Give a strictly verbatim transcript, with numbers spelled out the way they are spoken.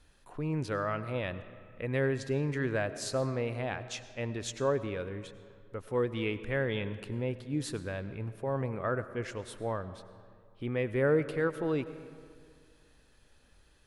Queens are on hand, and there is danger that some may hatch and destroy the others before the Aparian can make use of them in forming artificial swarms. He may very carefully